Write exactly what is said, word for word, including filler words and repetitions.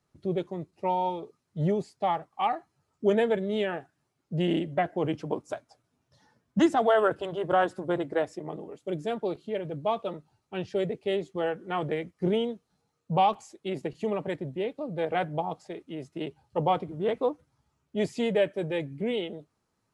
to the control U star R whenever near the backward reachable set. This, however, can give rise to very aggressive maneuvers. For example, here at the bottom, I'm showing the case where now the green box is the human-operated vehicle, the red box is the robotic vehicle. You see that the green